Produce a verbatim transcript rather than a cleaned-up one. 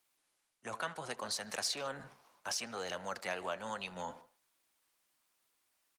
Los campos de concentración, haciendo de la muerte algo anónimo.